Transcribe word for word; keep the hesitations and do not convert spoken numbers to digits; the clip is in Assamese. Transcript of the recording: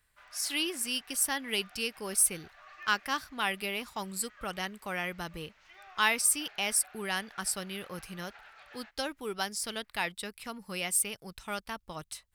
শ্ৰী জি কিষাণ ৰেড্ডীয়ে কৈছিল, আকাশমাৰ্গেৰে সংযোগ প্ৰদান কৰাৰ বাবে আৰ চি এছ উড়ান আঁচনিৰ অধীনত উত্তৰ পূৰ্বাঞ্চলত কাৰ্যক্ষম হৈ আছে ওঠৰটা পথ।